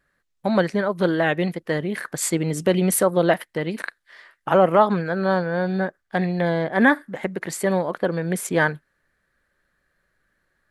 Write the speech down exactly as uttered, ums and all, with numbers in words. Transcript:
هما الاثنين افضل لاعبين في التاريخ، بس بالنسبه لي ميسي افضل لاعب في التاريخ. على الرغم من ان انا ان ان انا بحب كريستيانو اكتر من ميسي يعني.